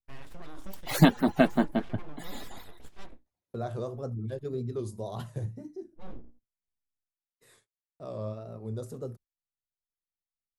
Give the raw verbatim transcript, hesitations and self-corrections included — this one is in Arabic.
في الاخر اخبط دماغي ويجي له صداع. آه، والناس تفضل